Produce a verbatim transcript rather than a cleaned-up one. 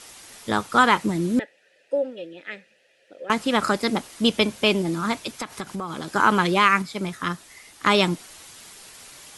แล้วก็แบบเหมือนแบบกุ้งอย่างเงี้ยอ่ะแบบว่าที่แบบเขาจะแบบมีเป็นๆอะเนาะให้ไปจับจากบ่อแล้วก็เอามาย่างใช่ไหมคะอ่ะอย่าง